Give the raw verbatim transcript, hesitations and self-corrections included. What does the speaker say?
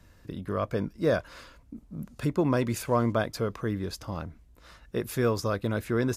that you grew up in, yeah, people may be thrown back to a previous time. It feels like, you know, if you're in the